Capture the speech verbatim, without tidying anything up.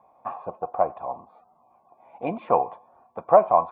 of the protons. In short, the protons